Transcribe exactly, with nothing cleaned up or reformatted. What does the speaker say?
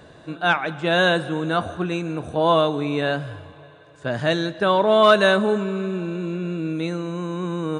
أعجاز نخل خاوية فهل ترى لهم من